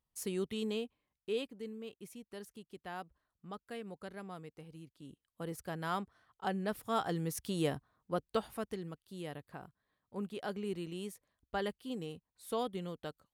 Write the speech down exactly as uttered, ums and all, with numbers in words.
سیوطی نے ایک دن میں اسی طرز کی کتاب مکہ مکرمہ میں تحریر کی اور اس کا نام النفخہ المسکیہ والتحفۃ المکیہ رکھا ان کی اگلی ریلیز پلّککی نے سو دنوں تک